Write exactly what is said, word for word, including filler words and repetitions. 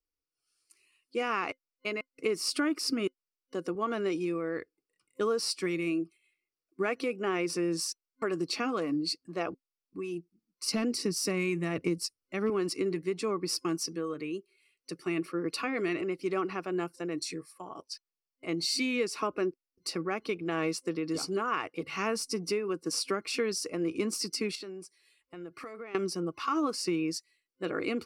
Yeah, and it, it strikes me that the woman that you were illustrating recognizes part of the challenge that we tend to say that it's everyone's individual responsibility to plan for retirement. And if you don't have enough, then it's your fault. And she is helping to recognize that it is yeah. not. It has to do with the structures and the institutions and the programs and the policies that are in